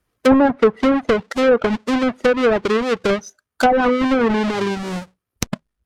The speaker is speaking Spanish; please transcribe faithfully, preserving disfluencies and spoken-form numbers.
Una sección se escribe con una serie de atributos, cada uno en una línea.